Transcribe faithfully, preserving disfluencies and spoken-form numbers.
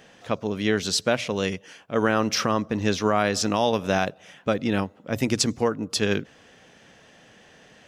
couple of years, especially around Trump and his rise and all of that. But, you know, I think it's important to